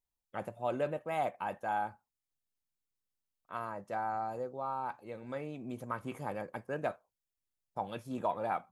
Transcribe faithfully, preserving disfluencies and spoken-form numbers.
อาจจะพอเริ่มแรกๆอาจจะอาจจะเรียกว่ายังไม่มีสมาธิขนาดนั้นอาจจะเริ่มแบบสองนาทีก่อนก็ได้ครับ